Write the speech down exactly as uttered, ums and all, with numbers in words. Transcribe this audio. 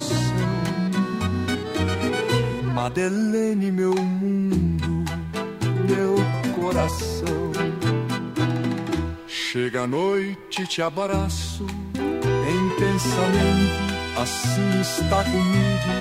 Madeleine, meu mundo, meu coração. Chega a noite, te abraço, em pensamento, assim está comigo.